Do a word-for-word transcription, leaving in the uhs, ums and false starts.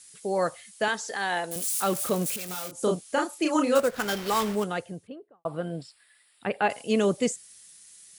before that um, outcome came out. So that's the only other kind of long one I can think of. And I, I you know, this